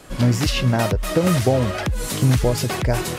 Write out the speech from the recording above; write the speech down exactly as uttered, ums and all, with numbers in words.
Não existe nada tão bom que não possa ficar